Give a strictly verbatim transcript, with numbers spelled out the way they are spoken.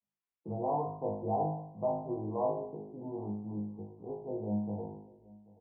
La nau espacial va assolir l'òrbita cinc minuts i mig després del llançament.